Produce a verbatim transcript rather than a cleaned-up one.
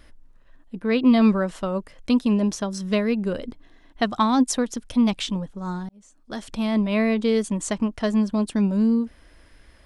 A great number of folk, thinking themselves very good, have odd sorts of connection with lies, left-hand marriages and second cousins once removed.